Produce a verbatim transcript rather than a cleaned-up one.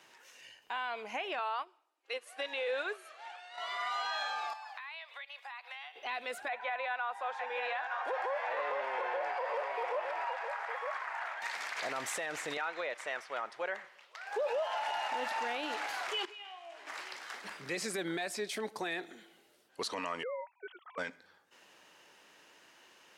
Um, hey, y'all. It's the news. I am Brittany Packnett. At Miss Peck Yeti on all social media. And I'm Samson Yangwe at Samsway on Twitter. That's great. This is a message from Clint. What's going on, Clint?